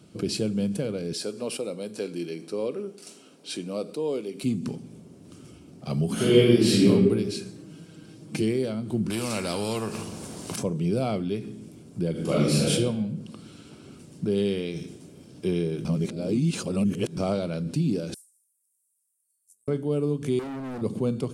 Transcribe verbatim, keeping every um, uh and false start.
Especialmente agradecer no solamente al director, sino a todo el equipo, a mujeres y hombres que han cumplido una labor formidable de actualización, de eh, la hija da garantías. Recuerdo que uno de los cuentos